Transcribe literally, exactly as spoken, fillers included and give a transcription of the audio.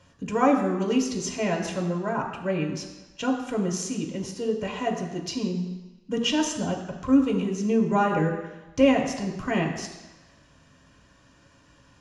The driver released his hands from the wrapped reins, jumped from his seat, and stood at the heads of the team. The chestnut, approving his new rider, danced and pranced.